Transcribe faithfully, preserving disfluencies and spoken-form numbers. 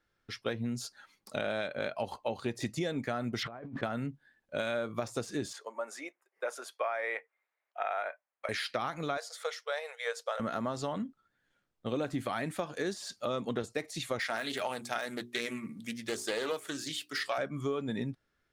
Sprechens äh, auch, auch rezitieren kann, beschreiben kann, äh, was das ist. Und man sieht, dass es bei, äh, bei starken Leistungsversprechen, wie jetzt bei einem Amazon, relativ einfach ist, äh, und das deckt sich wahrscheinlich auch in Teilen mit dem, wie die das selber für sich beschreiben würden, in